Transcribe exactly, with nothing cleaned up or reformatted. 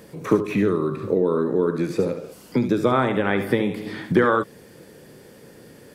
procured or, or des- uh, designed. And I think there are